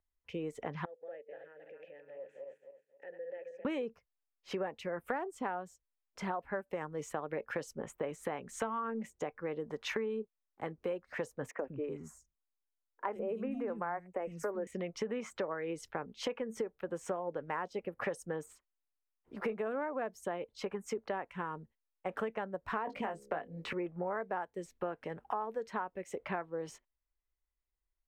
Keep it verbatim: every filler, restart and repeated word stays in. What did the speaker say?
keys and help light the Hanukkah candles. And the next week, she went to her friend's house to help her family celebrate Christmas. They sang songs, decorated the tree, and baked Christmas cookies. I'm Amy Newmark. Thanks for listening to these stories from Chicken Soup for the Soul, The Magic of Christmas. You can go to our website, chicken soup dot com, and click on the podcast button to read more about this book and all the topics it covers.